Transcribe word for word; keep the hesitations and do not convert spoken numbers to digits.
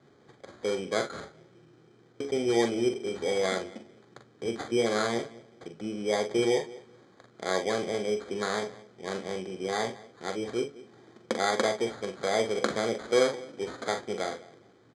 and that's the thing you want to use is a um, H D M I to D V I cable. Uh, one end H D M I, one end D V I, obviously. Uh, I got this from Fry's Electronics Store. This cost me about